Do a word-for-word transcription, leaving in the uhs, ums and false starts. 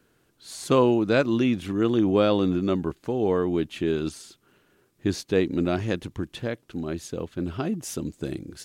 So that leads really well into number four, which is his statement, I had to protect myself and hide some things.